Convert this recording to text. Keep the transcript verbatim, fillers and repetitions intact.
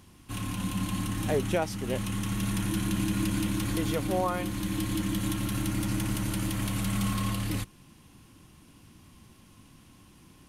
I adjusted it. Here's your horn.